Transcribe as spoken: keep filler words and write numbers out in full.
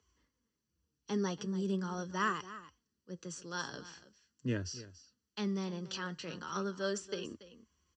And like meeting all of that with this love. Yes. And then encountering all of those things